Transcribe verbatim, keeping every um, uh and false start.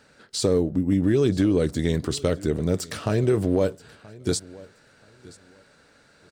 So we, we really do like to gain perspective, and that's kind of what this